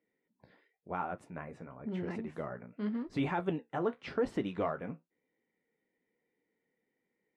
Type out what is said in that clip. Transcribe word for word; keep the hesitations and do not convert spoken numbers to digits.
Wow, that's nice, an electricity nice. garden. Mm-hmm. So you have an electricity garden.